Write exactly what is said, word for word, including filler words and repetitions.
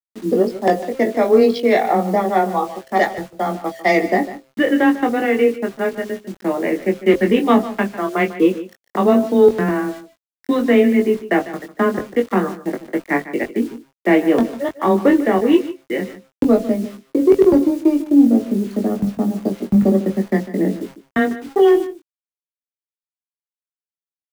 درسته فکر کوئ چې همدغه موافقه د اسلام په خیر ده؟ دا خبره ډېر ښه نشم کولی چې په دې موافقتنامه کې اول خو څو ځایونه دي چې د افغانستان د دې قانون سره پرې کافره دي، دا یو. او بل دا وایي مثلا